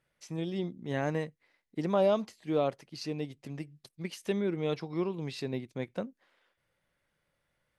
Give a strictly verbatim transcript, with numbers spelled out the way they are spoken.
Sinirliyim yani, elim ayağım titriyor artık iş yerine gittiğimde. Gitmek istemiyorum ya, çok yoruldum iş yerine gitmekten.